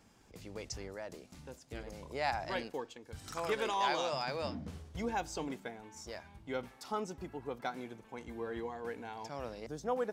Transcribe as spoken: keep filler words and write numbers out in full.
if you wait till you're ready. That's beautiful. You know what I mean? Yeah. Write fortune cookies. Totally. Give it all I up. I will, I will. You have so many fans. Yeah. You have tons of people who have gotten you to the point you where you are right now. Totally. There's no way to